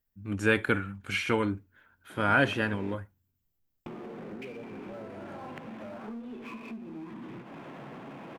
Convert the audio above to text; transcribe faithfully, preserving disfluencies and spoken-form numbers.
بتذاكر في الشغل. فعاش يعني والله. ايه يا راجل، لا يا عم انت.